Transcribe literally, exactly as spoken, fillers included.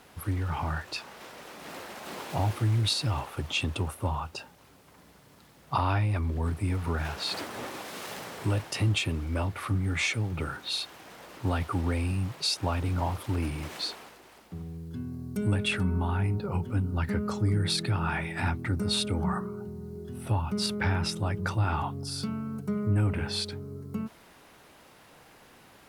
over your heart. Offer yourself a gentle thought. I am worthy of rest. Let tension melt from your shoulders like rain sliding off leaves. Let your mind open like a clear sky after the storm. Thoughts pass like clouds, noticed